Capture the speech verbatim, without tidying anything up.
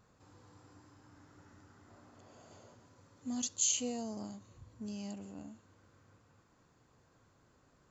marcello нервы